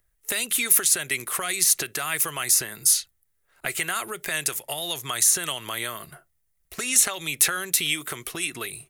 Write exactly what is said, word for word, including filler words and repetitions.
Thank you for sending Christ to die for my sins. I cannot repent of all of my sin on my own. Please help me turn to you completely